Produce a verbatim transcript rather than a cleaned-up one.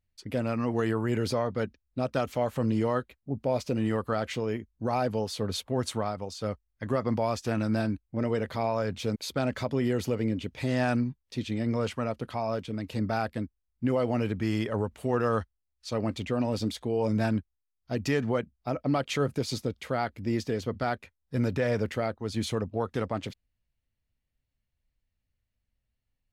So again, I don't know where your readers are, but not that far from New York. Well, Boston and New York are actually rivals, sort of sports rivals. So I grew up in Boston and then went away to college and spent a couple of years living in Japan, teaching English right after college, and then came back and knew I wanted to be a reporter. So I went to journalism school, and then I did what, I'm not sure if this is the track these days, but back in the day, the track was you sort of worked at a bunch of